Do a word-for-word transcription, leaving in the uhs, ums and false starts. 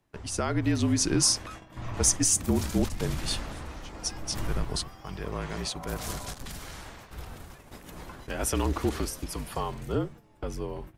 Ich sage dir, so wie es ist, das ist not notwendig. Scheiße, jetzt sind wir da rausgefahren, der war gar nicht so bad. Ja, ist ja noch ein Kurfürsten zum Farmen, ne? Also...